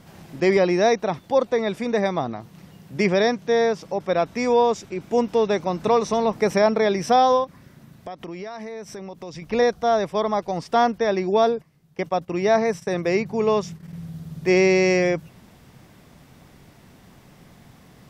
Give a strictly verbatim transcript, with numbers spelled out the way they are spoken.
de Vialidad y Transporte en el fin de semana. Diferentes operativos y puntos de control son los que se han realizado, patrullajes en motocicleta de forma constante, al igual que patrullajes en vehículos de